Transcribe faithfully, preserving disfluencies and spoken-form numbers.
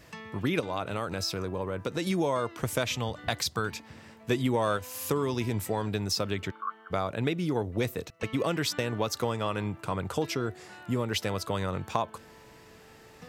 read a lot and aren't necessarily well-read, but that you are professional, expert, that you are thoroughly informed in the subject you're talking about, and maybe you're with it. Like, you understand what's going on in common culture, you understand what's going on in pop culture.